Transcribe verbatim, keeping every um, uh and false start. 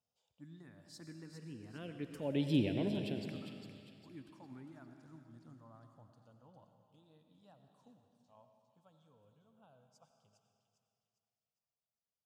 Du löser, du levererar, du tar dig igenom de här känslorna. Och ut kommer jävligt roligt underhållande content ändå. Det är jävligt coolt. Ja. Hur fan gör du de här svackorna?